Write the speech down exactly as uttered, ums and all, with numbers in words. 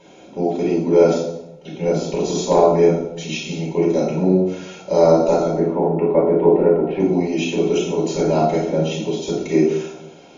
který bude, řekněme, zpracován během příštích několika dnů, tak abychom do kapitol, které potřebují ještě v letošním roce nějaké finanční prostředky,